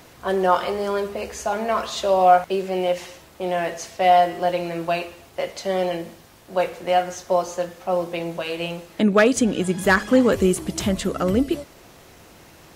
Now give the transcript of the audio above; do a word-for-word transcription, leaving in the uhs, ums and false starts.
are not in the Olympics, so I'm not sure even if, you know, it's fair letting them wait their turn and wait for the other sports that have probably been waiting. And waiting is exactly what these potential Olympic